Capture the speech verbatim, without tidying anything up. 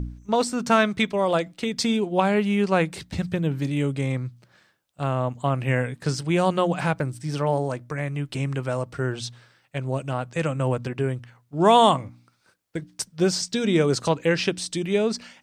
most of the time people are like, K T, why are you like pimping a video game um, on here? Because we all know what happens. These are all like brand new game developers and whatnot. They don't know what they're doing. Wrong. The, this studio is called Airship Studios,